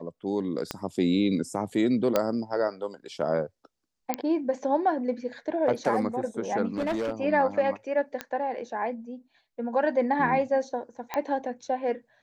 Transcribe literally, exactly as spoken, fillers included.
على طول الصحفيين الصحفيين دول اهم حاجة عندهم الاشاعات. اكيد، بس هما اللي بيخترعوا حتى الاشاعات لما في برضو، يعني السوشيال في ناس ميديا هم كتيرة وفئة اهم. كتيرة بتخترع الاشاعات دي لمجرد انها مم. عايزة ش- صفحتها تتشهر